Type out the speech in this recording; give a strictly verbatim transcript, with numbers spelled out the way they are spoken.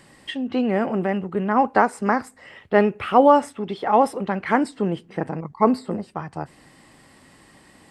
Dinge und wenn du genau das machst, dann powerst du dich aus und dann kannst du nicht klettern, dann kommst du nicht weiter.